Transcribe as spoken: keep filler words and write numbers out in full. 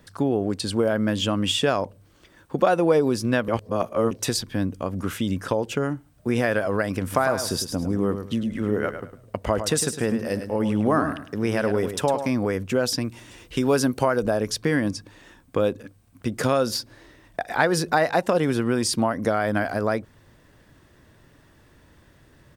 school, which is where I met Jean-Michel, who, by the way, was never a participant of graffiti culture. We had a rank and file system. We were you, you were a, a participant, and, or you weren't. We had a way of talking, a way of dressing. He wasn't part of that experience, but because I was, I, I thought he was a really smart guy, and I, I liked.